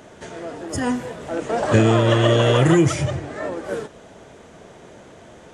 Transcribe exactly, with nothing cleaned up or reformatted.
자. 어, 루시.